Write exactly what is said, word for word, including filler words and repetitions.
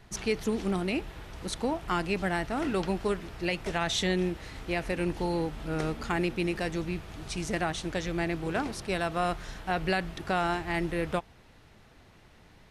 इसके थ्रू उन्होंने उसको आगे बढ़ाया था, लोगों को लाइक राशन या फिर उनको खाने पीने का जो भी चीज़ है, राशन का जो मैंने बोला, उसके अलावा ब्लड का एंड